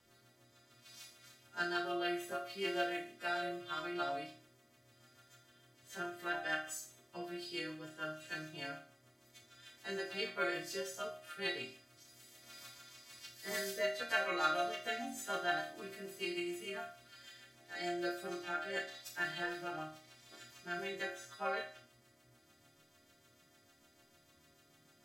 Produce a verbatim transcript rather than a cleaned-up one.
Another lace up here that I got in Hobby Lobby. Some flatbacks over here with a trim here. And the paper is just so pretty. And they took out a lot of the things so that we can see it easier. In the front pocket, I have a memory dex card.